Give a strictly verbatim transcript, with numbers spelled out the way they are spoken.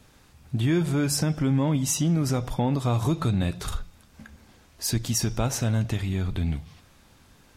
Dieu veut simplement ici nous apprendre à reconnaître ce qui se passe à l'intérieur de nous.